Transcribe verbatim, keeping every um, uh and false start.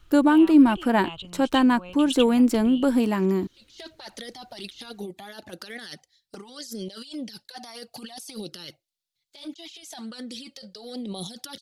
गोबां दैमाफोरा छटा नागपुर जौयेनजों बोहैलाङो। शिक्षक पात्रता परीक्षा घोटाळा प्रकरणात रोज नवीन धक्कादायक खुलासे होत आहेत। त्यांच्याशी संबंधित दोन महत्त्वाचे